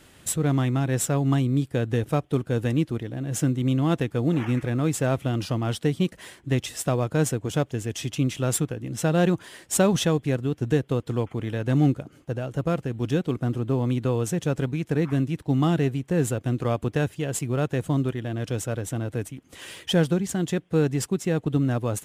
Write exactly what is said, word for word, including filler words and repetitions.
Măsura mai mare sau mai mică de faptul că veniturile ne sunt diminuate, că unii dintre noi se află în șomaj tehnic, deci stau acasă cu șaptezeci și cinci la sută din salariu, sau și-au pierdut de tot locurile de muncă. Pe de altă parte, bugetul pentru două mii douăzeci a trebuit regândit cu mare viteză pentru a putea fi asigurate fondurile necesare sănătății. Și aș dori să încep discuția cu dumneavoastră.